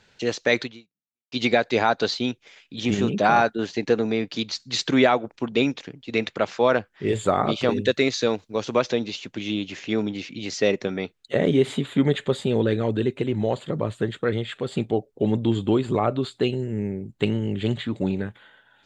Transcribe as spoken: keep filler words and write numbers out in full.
esse aspecto de, de gato e rato, assim, e de Sim, cara. infiltrados, tentando meio que des- destruir algo por dentro, de dentro pra fora, me Exato. chama muita atenção. Gosto bastante desse tipo de, de filme de- e de série também. É, e esse filme, tipo assim, o legal dele é que ele mostra bastante pra gente, tipo assim, pô, como dos dois lados tem, tem gente ruim, né?